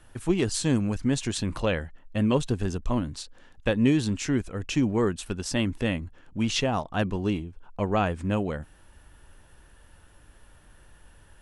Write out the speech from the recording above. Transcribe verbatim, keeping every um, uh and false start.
If we assume with Mister Sinclair, and most of his opponents, that news and truth are two words for the same thing, we shall, I believe, arrive nowhere.